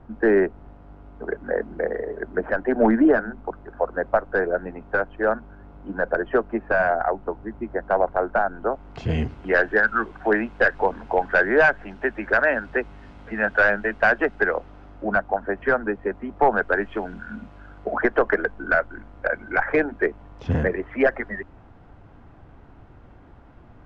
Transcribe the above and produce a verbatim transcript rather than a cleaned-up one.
de, me, me, me sentí muy bien porque formé parte de la administración y me pareció que esa autocrítica estaba faltando. Sí. Y ayer fue dicha con, con claridad, sintéticamente, sin entrar en detalles, pero una confesión de ese tipo me parece un, un gesto que la, la, la, la gente sí. merecía que me